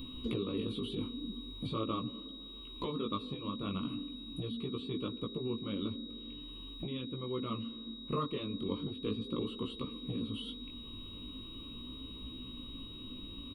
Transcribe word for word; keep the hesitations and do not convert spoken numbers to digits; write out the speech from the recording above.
kellä Jeesus, ja me saadaan kohdata sinua tänään. Jeesus, kiitos siitä, että puhut meille niin, että me voidaan rakentua yhteisestä uskosta, Jeesus.